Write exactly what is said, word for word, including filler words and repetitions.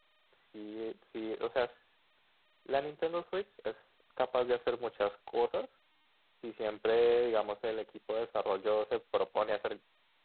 sí, sí, o sea, la Nintendo Switch es capaz de hacer muchas cosas si siempre, digamos, el equipo de desarrollo se propone hacer